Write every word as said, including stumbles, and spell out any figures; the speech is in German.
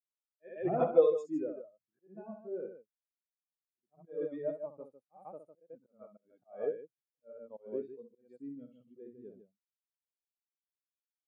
Endlich haben wir uns wieder. Renate. Jetzt haben wir irgendwie erst noch das Acht, das Fett miteinander geteilt, äh, neulich, und jetzt sehen wir uns schon wieder hier.